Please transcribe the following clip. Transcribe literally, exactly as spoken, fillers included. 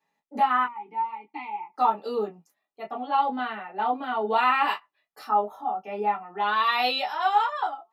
ได้ ได้ แต่ก่อนอื่นจะต้องเล่ามา เล่ามาว่า เขาขอแกอย่างไร เออ